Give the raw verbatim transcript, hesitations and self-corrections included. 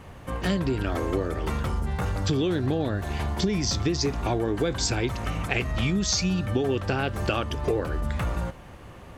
and in our world. To learn more, please visit our website at u c bogota dot org.